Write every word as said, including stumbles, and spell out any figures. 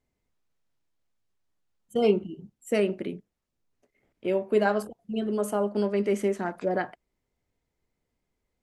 Sempre, sempre. Eu cuidava sozinha de uma sala com noventa e seis ratos, era